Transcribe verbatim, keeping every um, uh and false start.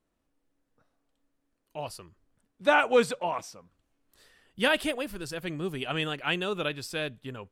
Awesome. That was awesome. Yeah, I can't wait for this effing movie. I mean, like, I know that I just said, you know,